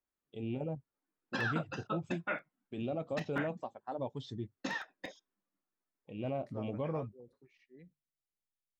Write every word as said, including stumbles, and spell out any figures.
ان انا واجهت خوفي بان انا قررت ان انا اطلع في الحلبه واخش بيها. ان انا تطلع في بمجرد الحلبة وتخش ايه؟